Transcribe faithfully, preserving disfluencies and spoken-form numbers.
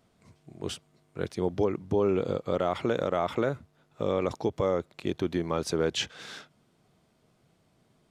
recimo bolj, bolj rahle, rahle, lahko pa je tudi malce več